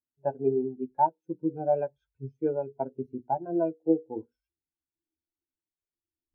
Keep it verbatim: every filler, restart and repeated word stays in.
El termini indicat suposarà l'exclusió del participant en el concurs.